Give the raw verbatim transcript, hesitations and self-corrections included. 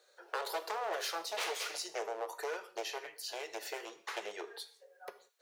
Entre-temps, un chantier construisit des remorqueurs, des chalutiers, des ferrys et des yachts.